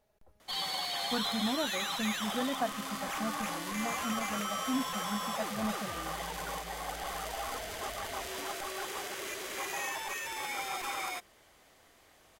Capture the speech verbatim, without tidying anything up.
Por primera vez se incluyó la participación femenina en las delegaciones políticas venezolanas.